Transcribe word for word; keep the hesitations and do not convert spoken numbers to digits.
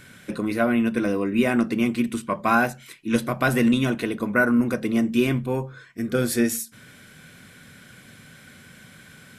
decomisaban y no te la devolvían, o tenían que ir tus papás, y los papás del niño al que le compraron nunca tenían tiempo. Entonces,